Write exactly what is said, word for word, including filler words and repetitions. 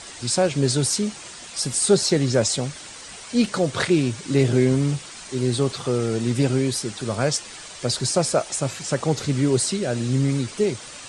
apprentissage, mais aussi cette socialisation, y compris les rhumes et les autres, les virus et tout le reste, parce que ça, ça, ça, ça contribue aussi à l'immunité